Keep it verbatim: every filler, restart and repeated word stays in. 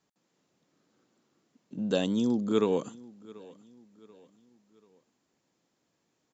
данил гро